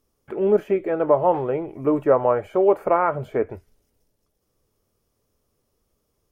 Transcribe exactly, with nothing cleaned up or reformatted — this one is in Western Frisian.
It ûndersyk en de behanneling bliuwt hja mei in soad fragen sitten.